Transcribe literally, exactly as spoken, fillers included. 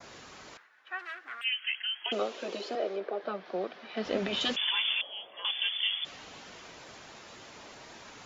China, producer and importer of gold, has ambitious